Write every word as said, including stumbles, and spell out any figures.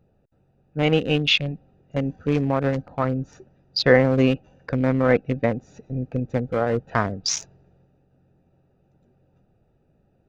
Many ancient and pre-modern coins certainly commemorate events in contemporary times.